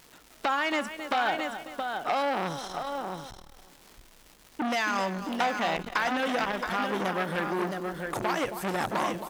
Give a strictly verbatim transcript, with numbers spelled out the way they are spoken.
Fine as fuck. Oh. Now, okay, I know y'all have probably never heard me never heard quiet for that long.